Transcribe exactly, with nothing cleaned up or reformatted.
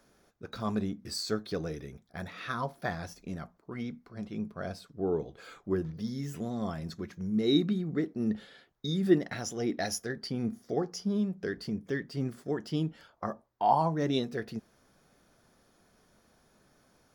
the comedy is circulating, and how fast in a pre-printing press world where these lines, which may be written even as late as thirteen fourteen, thirteen thirteen, fourteen, are already in thirteen